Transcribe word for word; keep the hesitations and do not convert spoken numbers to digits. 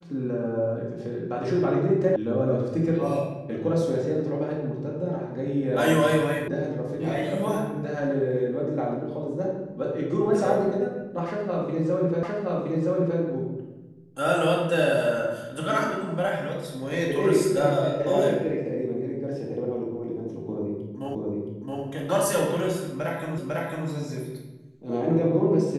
ال في بعد شوف بعد الجيل التاني اللي هو لو تفتكر آه. الكرة الثلاثية اللي طلعوا بيها هجمة مرتدة راح جاي أيوه، أيوه، أيوه. ادّاها لرافينيا، رافينيا أيوه. ادّاها للواد اللي على اليمين خالص ده، ب الجون وهو لسه عدّي كده راح شاطها في الزاوية اللي فيها شاطها في الزاوية اللي فيها الجون. آه الواد أنتم كان عندكم امبارح الواد اسمه إيه إيريك توريس إيريك ده تقريبًا ضايع. إيريك تقريبًا إيريك جارسيا تقريبًا هو الجون اللي كان في الكورة دي، مم الكورة دي. ممكن جارسيا وتوريس امبارح كانوا امبارح كانوا زي الزفت. مع إنه جاب جون بس